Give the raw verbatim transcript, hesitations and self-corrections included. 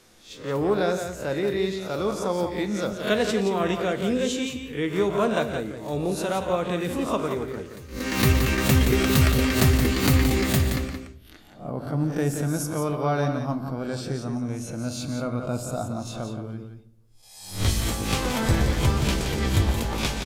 یولس سلیریش سلور سو پنځه کله چې مو اړیکه ټینګه شي ریډیو بند کړئ او موږ سره په ټلیفون خبرې وکړئ او کوم ته اس ام اس کول غواړئ نو هم کولی شئ زموږ د اس ام اس شمیره به تاسو ته احمد شاه ولولئ